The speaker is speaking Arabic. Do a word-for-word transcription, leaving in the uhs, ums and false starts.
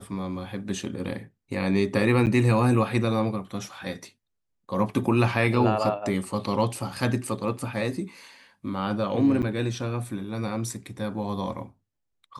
ما ما احبش القرايه يعني. تقريبا دي الهوايه الوحيده اللي انا ما جربتهاش في حياتي. جربت كل حاجه لا وخدت لا. فترات في خدت فترات في حياتي، ما عدا عمري مم. ما جالي شغف لان انا امسك كتاب واقعد اقرا